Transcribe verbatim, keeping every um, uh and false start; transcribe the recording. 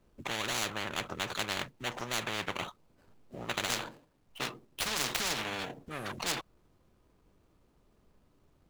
と、ラーメン、あとなんですかね、もつ鍋とか。もうだから、ちょ、ちょうど今日も、うん、こう